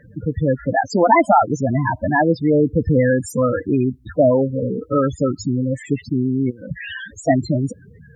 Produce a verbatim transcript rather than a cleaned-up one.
prepared for that. So what I thought was going to happen, I was really prepared for a twelve or, or thirteen or fifteen year sentence.